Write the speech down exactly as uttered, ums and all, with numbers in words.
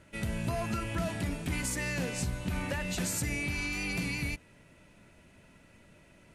For the broken pieces that you see.